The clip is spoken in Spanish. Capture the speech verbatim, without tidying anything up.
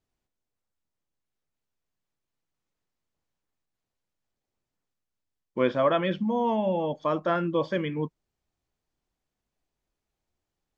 Pues ahora mismo faltan doce minutos.